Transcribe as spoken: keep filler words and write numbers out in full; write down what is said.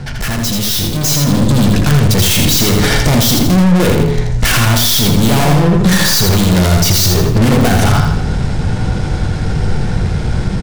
他即使一心一意的爱着许仙，但是因为他是妖，所以呢，其实没有办法